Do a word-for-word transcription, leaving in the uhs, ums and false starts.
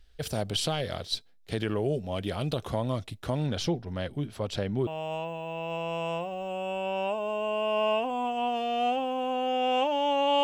Efter at have besejret Kedorlaomer og de andre konger, gik kongen af Sodoma ud for at tage imod